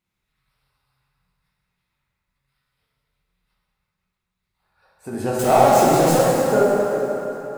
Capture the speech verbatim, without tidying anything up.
C'est déjà ça, c'est déjà ça.